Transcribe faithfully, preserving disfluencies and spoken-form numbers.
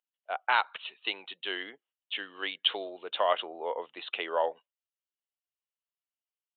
uh, apt thing to do to retool the title of this key role.